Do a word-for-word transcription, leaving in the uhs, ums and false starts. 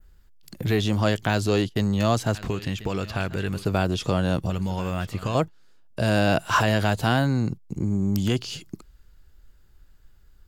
رژیم های غذایی که نیاز هست پروتئینش بالاتر بره، مثل ورزشکاران حالا مقاومتی کار، حقیقتا یک